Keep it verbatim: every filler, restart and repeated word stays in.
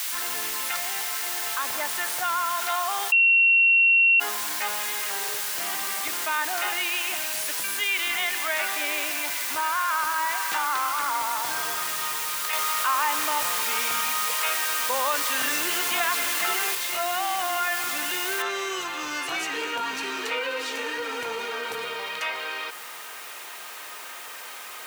I guess it's all over. You finally succeeded in breaking my heart. I must be born to lose you, born to lose you. Must be born to lose you.